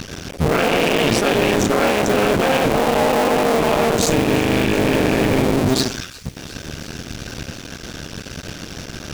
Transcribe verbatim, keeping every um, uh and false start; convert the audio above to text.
Grace that is greater than all our sins.